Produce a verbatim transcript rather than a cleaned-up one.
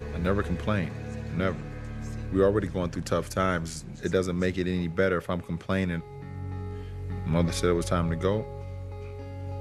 I never complain, never. We're already going through tough times. It doesn't make it any better if I'm complaining. Mother said it was time to go.